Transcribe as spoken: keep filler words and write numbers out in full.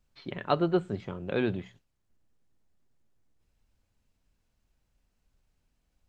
Yani adadasın şu anda, öyle düşün.